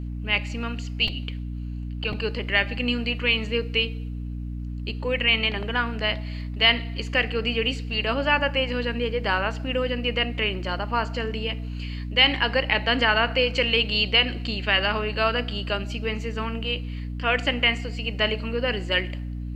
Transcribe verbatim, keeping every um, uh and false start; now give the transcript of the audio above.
Maximum speed, क्योंकि उत्थे traffic नहीं हुंदी ट्रेन के उत्ते, इक्को ही ट्रेन ने लंघना हुंदा है। दैन इस करके उहदी जिहड़ी स्पीड है वो ज़्यादा तेज़ हो जाती है। जे ज़्यादा स्पीड हो जाती है दैन ट्रेन ज़्यादा फास्ट चलती है। दैन अगर ऐदा ज़्यादा तेज़ चलेगी दैन की फायदा होएगा, उहदा की कॉन्सीक्वेंसिस होणगे। थर्ड सेंटेंस तुसीं किद्दां लिखोगे, उहदा रिजल्ट